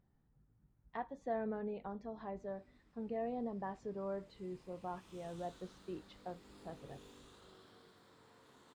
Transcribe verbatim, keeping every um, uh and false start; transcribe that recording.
At the ceremony, Antal Heizer, Hungarian ambassador to Slovakia, read the speech of the president.